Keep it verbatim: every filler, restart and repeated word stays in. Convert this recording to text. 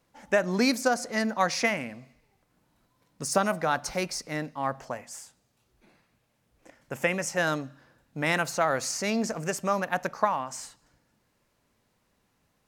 that leaves us in our shame, the Son of God takes in our place. The famous hymn, Man of Sorrows, sings of this moment at the cross